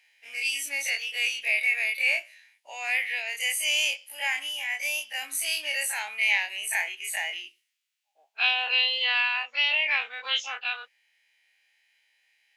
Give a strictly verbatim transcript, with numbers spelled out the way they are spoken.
Memories में चली गई बैठे बैठे। और जैसे पुरानी यादें एकदम से ही मेरे सामने आ गई सारी की सारी। अरे यार, मेरे घर में कोई छोटा